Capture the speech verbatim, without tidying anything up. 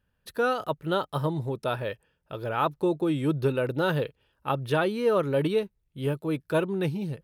का अपना अहम् होता है। अगर आपको कोई युद्ध लड़ना है, आप जाइए और लड़िए, यह कोई कर्म नहीं है।